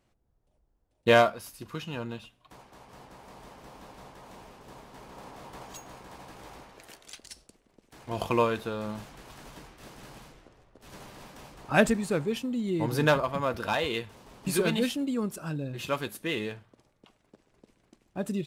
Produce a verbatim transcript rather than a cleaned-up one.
Ja, es, die pushen ja nicht. Och Leute. Alter, wieso erwischen die? Warum sind da auf einmal drei? Wieso, wieso erwischen ich... die uns alle? Ich laufe jetzt B. Alter, die